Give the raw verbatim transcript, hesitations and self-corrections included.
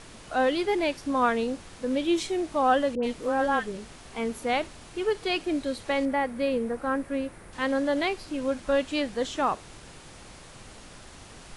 Early the next morning, the magician called again for Aladdin and said he would take him to spend that day in the country, and on the next he would purchase the shop.